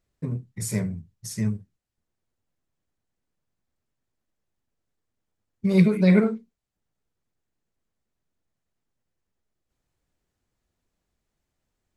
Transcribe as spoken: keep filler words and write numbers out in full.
Sim, sim. Mi hijo negro.